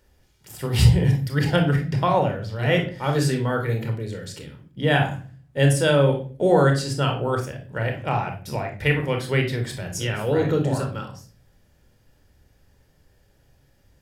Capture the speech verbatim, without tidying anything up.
three three hundred dollars, right? Obviously, marketing companies are a scam. Yeah. And so, or it's just not worth it, right? Uh, like pay-per-click's way too expensive. Yeah, we'll right? go do or, something else.